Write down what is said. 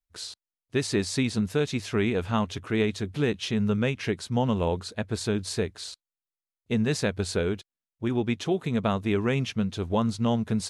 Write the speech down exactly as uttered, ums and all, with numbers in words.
This is Season thirty-three of How to Create a Glitch in the Matrix Monologues, Episode six. In this episode, we will be talking about the arrangement of one's non-consecutive